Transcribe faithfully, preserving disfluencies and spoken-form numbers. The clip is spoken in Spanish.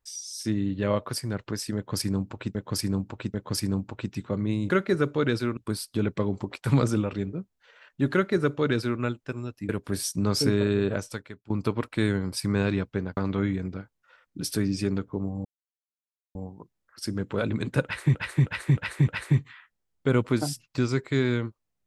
Si ya va a cocinar, pues sí me cocina un poquito, me cocina un poquito, me cocina un poquitico a mí. Creo que esa podría ser, pues yo le pago un poquito más del arriendo. Yo creo que esa podría ser una alternativa, pero pues no Sí, sé también. hasta qué punto, porque sí me daría pena cuando vivienda. Le estoy diciendo como, como si me puede alimentar. Pero Ah, pues yo sé que